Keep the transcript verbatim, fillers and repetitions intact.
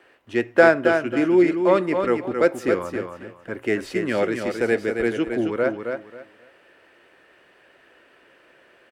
gettando su di lui ogni preoccupazione, perché il Signore si sarebbe preso cura